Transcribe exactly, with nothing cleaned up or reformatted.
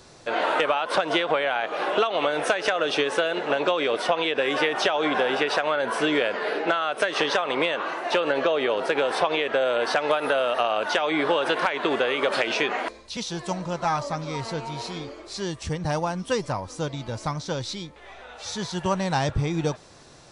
也把它串接回来，让我们在校的学生能够有创业的一些教育的一些相关的资源。那在学校里面就能够有这个创业的相关的呃教育或者是态度的一个培训。其实中科大商业设计系是全台湾最早设立的商社系，四十多年来培育的